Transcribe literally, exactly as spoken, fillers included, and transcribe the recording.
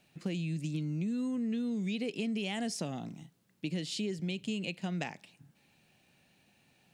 play you the new, new Rita Indiana song because she is making a comeback.